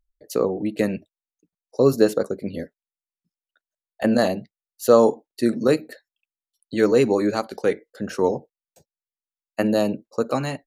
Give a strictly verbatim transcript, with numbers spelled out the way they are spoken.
So we can close this by clicking here. And then, so to link your label, you have to click Control and then click on it